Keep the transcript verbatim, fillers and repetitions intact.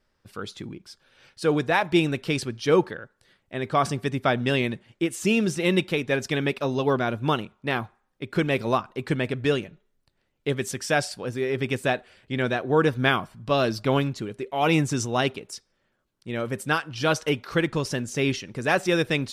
the first two weeks. So with that being the case with Joker and it costing fifty-five million dollars, it seems to indicate that it's going to make a lower amount of money. Now, it could make a lot. It could make a billion if it's successful, if it gets that, you know, that word of mouth buzz going to it, if the audiences like it. You know, if it's not just a critical sensation, because that's the other thing